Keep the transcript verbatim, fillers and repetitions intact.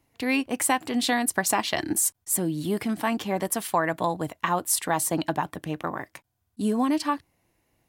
accept insurance for sessions, so you can find care that's affordable without stressing about the paperwork. You want to talk